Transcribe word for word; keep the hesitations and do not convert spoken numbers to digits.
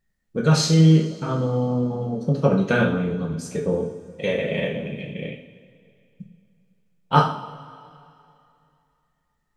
昔、あのー、本当多分似たような内容なんですけど、えー、あ、